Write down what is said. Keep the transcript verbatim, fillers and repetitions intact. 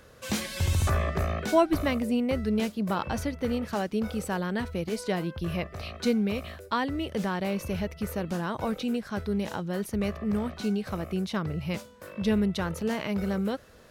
Forbes magazine ने दुनिया की बाअसर तरीन खवातीन की सालाना फहरिस्त जारी की है, जिनमें आलमी इदारा सेहत की सरबराह और चीनी खातून अव्वल समेत नौ चीनी खवातीन शामिल हैं। German chancellor Angela Merkel,